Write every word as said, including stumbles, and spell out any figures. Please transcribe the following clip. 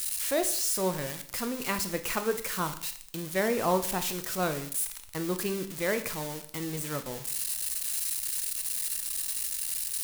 First saw her coming out of a covered cart in very old-fashioned clothes and looking very cold and miserable.